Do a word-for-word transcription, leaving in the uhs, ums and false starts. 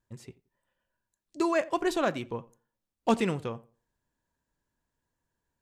Sì. Due, ho preso la tipo. Ho tenuto